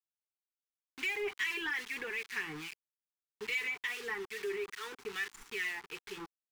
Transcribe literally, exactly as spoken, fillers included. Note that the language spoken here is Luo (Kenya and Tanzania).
Ndere Island yudore kanye? Ndere Island yudore e kaunti mar Siaya e piny